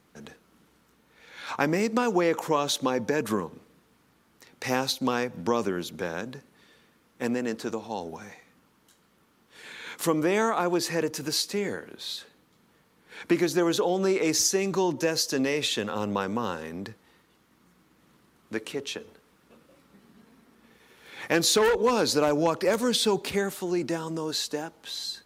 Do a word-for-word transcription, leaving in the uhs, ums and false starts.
I made my way across my bedroom, past my brother's bed, and then into the hallway. From there, I was headed to the stairs, because there was only a single destination on my mind: the kitchen. And so it was that I walked ever so carefully down those steps,